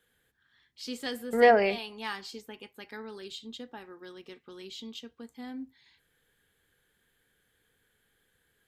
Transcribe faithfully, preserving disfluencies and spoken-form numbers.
She says the same really? thing. Yeah, she's like, it's like a relationship. I have a really good relationship with him.